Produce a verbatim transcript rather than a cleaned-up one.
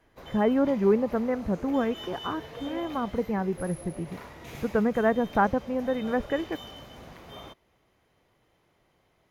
કાર્યોને જોઈને તમને એમ થતું હોય કે આ કેમ આપણે ત્યાં આવી પરિસ્થિતિ છે, તો તમે કદાચ આ સ્ટાર્ટઅપની અંદર ઇન્વેસ્ટ કરી શકો.